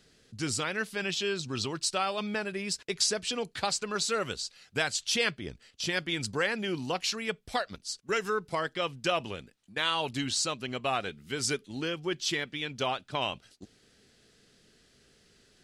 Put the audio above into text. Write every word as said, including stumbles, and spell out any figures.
Designer finishes, resort-style amenities, exceptional customer service. That's Champion. Champion's brand new luxury apartments. River Park of Dublin. Now do something about it. Visit live with champion dot com.